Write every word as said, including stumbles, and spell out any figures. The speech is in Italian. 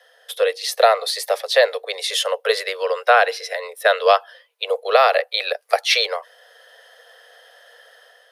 sto registrando, si sta facendo, quindi si sono presi dei volontari, si sta iniziando a inoculare il vaccino.